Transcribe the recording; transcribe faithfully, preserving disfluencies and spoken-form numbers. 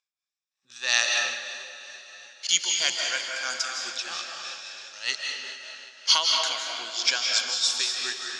that people had direct contact with John, right? Polycarp was John's most favorite